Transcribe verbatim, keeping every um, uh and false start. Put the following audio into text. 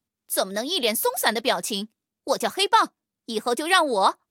怎么能一脸松散的表情？我叫黑豹，以后就让我